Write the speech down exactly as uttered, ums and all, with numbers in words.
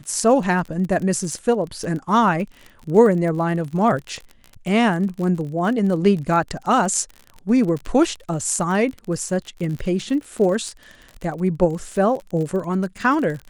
It so happened that Missus Phillips and I were in their line of march, and when the one in the lead got to us, we were pushed aside with such impatient force that we both fell over on the counter